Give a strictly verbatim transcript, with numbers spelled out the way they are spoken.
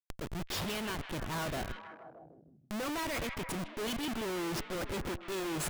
that you cannot get out of. No matter if it's in baby blues or if it is